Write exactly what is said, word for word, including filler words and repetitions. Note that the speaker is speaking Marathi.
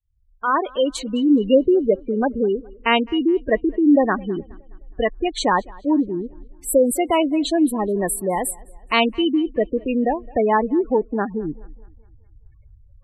आर एच डी निगेटिव्ह व्यक्तीमध्ये अँटी-डी प्रतिपिंड नाही. प्रत्यक्षात पूर्वी सेन्सिटायझेशन झाले नसल्यास अँटी-डी प्रतिपिंड तयारही होत नाही.